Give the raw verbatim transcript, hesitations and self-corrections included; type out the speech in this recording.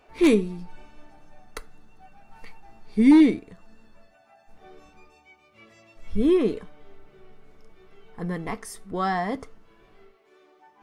he, he, he. And the next word